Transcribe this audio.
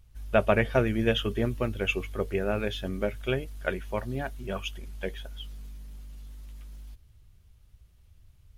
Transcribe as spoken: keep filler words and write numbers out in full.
La pareja divide su tiempo entre sus propiedades en Berkeley, California y Austin, Texas.